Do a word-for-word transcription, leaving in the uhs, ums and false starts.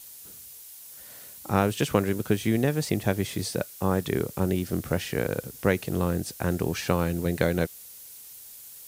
I was just wondering, because you never seem to have issues that I do, uneven pressure, breaking lines and or shine when going over.